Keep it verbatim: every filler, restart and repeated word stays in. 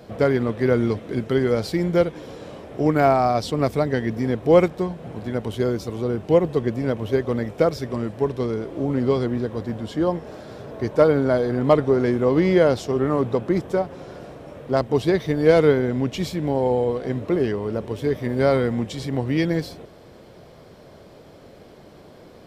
En lo que era el, el predio de Ascinder, una zona franca que tiene puerto, que tiene la posibilidad de desarrollar el puerto, que tiene la posibilidad de conectarse con el puerto de uno y dos de Villa Constitución, que está en, la, en el marco de la hidrovía, sobre una autopista, la posibilidad de generar muchísimo empleo, la posibilidad de generar muchísimos bienes.